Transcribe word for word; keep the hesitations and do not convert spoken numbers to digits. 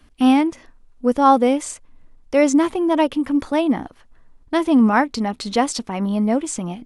And, with all this, there is nothing that I can complain of, nothing marked enough to justify me in noticing it.